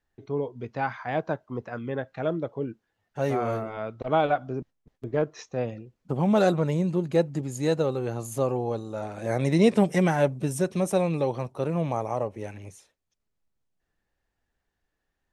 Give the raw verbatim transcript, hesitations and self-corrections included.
طرق بتاع حياتك متأمنة الكلام ده كله. ايوه ايوه. فده لا لا ب- بجد تستاهل. طب هما الألبانيين دول جد بزيادة ولا بيهزروا، ولا يعني دنيتهم ايه مع بالذات مثلا لو هنقارنهم مع العرب يعني مثلا؟